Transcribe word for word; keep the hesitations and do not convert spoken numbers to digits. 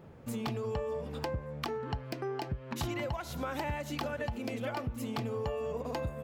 Tino. She dey wash my hair, she gonna give me strong Tino.